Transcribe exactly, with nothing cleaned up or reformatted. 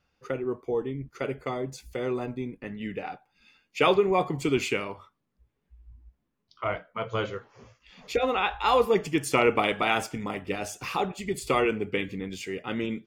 credit reporting, credit cards, fair lending, and U D A P. Sheldon, welcome to the show. Hi, my pleasure. Sheldon, I, I always like to get started by, by asking my guests, how did you get started in the banking industry? I mean,